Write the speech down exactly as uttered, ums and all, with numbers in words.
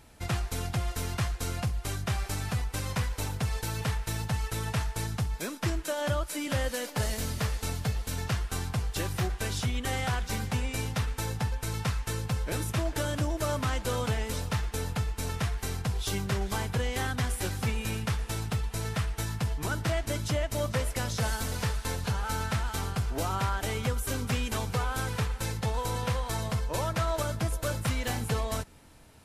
Îmi cântă roțile de ten ce fug pe șine argintii, îmi spun că nu mă mai dorești și nu mai vrei a mea să fii. Mă întreb de ce vorbesc așa, oare eu sunt vinovat? O, o nouă despărțire în zori.